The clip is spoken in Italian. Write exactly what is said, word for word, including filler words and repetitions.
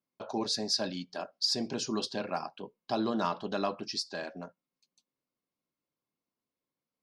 La corsa in salita, sempre sullo sterrato, tallonato dall'autocisterna.